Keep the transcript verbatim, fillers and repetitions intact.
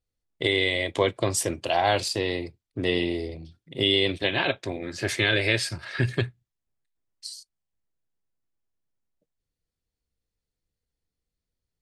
eh, poder concentrarse, de y entrenar, pues al final es eso.